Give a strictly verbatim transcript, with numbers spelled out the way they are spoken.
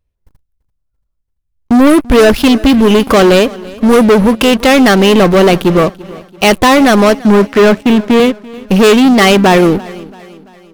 মোৰ প্ৰিয় শিল্পী বুলি ক'লে মোৰ বহুকেইটাৰ নামেই ল'ব লাগিব, এটাৰ নামত মোৰ প্ৰিয় শিল্পীৰ হেৰি নাই বাৰু।